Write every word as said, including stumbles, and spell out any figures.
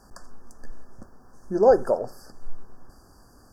You like golf?